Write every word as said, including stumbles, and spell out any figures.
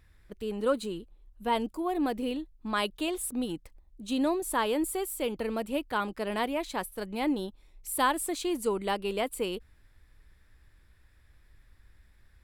तीन रोजी व्हॅन्कुव्हरमधील Michael Smith genome sciences सेंटरमध्ये काम करणाऱ्या शास्त्रज्ञांनी सार्सशी जोडला गेल्याचे